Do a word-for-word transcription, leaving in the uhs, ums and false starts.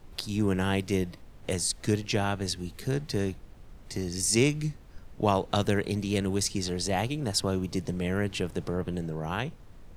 you and I did as good a job as we could to to zig while other Indiana whiskeys are zagging. That's why we did the marriage of the bourbon and the rye.